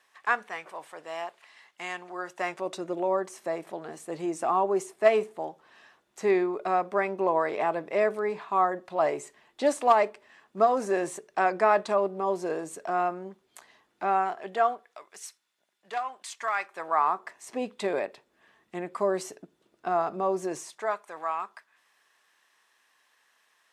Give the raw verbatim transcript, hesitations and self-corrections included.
I'm thankful for that. And we're thankful to the Lord's faithfulness, that He's always faithful to uh, bring glory out of every hard place. Just like Moses, uh, God told Moses, um, uh, don't, don't strike the rock, speak to it. And of course, uh, Moses struck the rock,